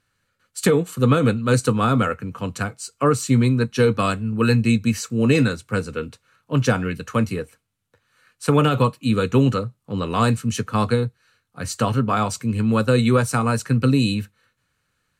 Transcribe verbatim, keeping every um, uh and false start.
Still, for the moment, most of my American contacts are assuming that Joe Biden will indeed be sworn in as president on January the twentieth. So when I got Ivo Daalder on the line from Chicago, I started by asking him whether U S allies can believe